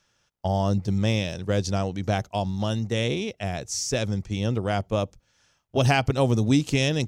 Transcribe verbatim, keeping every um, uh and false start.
on demand. Reg and I will be back on Monday at seven p.m. to wrap up what happened over the weekend,